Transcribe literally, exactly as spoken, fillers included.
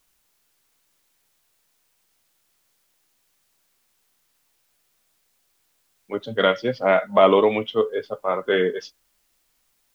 Muchas gracias. Ah, valoro mucho esa parte,